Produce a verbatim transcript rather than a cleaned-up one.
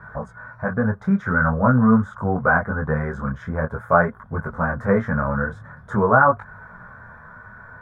had been a teacher in a one-room school back in the days when she had to fight with the plantation owners to allow